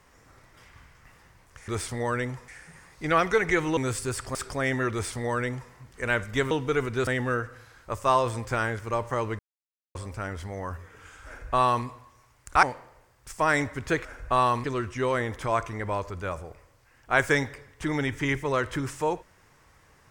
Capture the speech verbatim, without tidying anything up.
This morning. You know, I'm going to give a little this disclaimer this morning, and I've given a little bit of a disclaimer a thousand times, but I'll probably give it a thousand times more. Um, I don't find particular, um, particular joy in talking about the devil. I think too many people are too focused